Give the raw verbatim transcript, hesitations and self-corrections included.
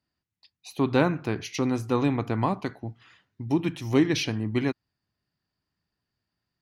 Студенти, що не здали математику, будуть вивішані біля